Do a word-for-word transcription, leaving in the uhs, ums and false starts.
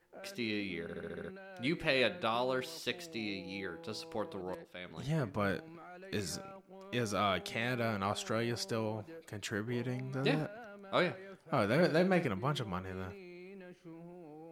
sixty a year. You pay a dollar sixty a year to support the royal family. Yeah, but is is uh, Canada and Australia still contributing to yeah. that? Oh yeah. Oh, they're they're making a bunch of money then.